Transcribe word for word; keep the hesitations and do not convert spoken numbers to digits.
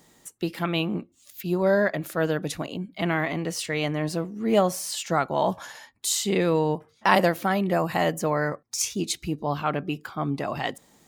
It's becoming fewer and further between in our industry. And there's a real struggle to either find dough heads or teach people how to become dough heads.